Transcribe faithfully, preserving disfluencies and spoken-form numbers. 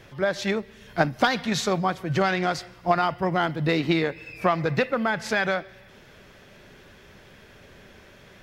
Bless you, and thank you so much for joining us on our program today here from the Diplomat Center